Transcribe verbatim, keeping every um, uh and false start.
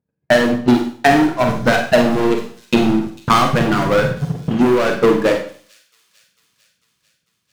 at the end of the array in half an hour, you are to get